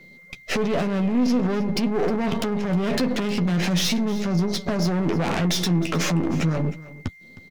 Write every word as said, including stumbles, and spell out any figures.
Für die Analyse wurden die Beobachtungen verwertet, welche bei verschiedenen Versuchspersonen übereinstimmend gefunden wurden.